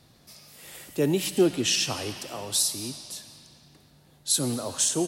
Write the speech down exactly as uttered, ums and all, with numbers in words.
der nicht nur gescheit aussieht, sondern auch so